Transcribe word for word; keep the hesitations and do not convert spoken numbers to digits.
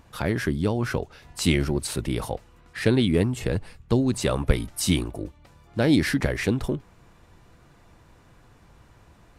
还是妖兽进入此地后，神力源泉都将被禁锢，难以施展神通。